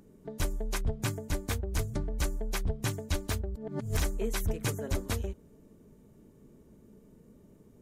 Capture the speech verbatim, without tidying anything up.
इसके गुजरा हुए